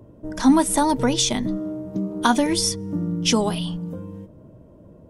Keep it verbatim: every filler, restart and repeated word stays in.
come with celebration, others, joy.